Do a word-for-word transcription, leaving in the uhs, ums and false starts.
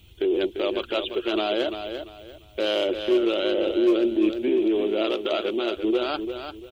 tababarkaas bixinaya sida U N D P iyo wasaaradda arrimaha gudaha